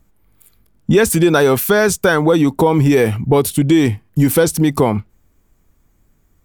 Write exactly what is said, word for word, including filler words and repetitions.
Yesterday na your first time wey you come here, but today you first me come.